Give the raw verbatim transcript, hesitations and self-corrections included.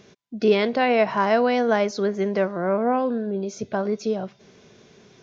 The entire highway lies within the rural municipality of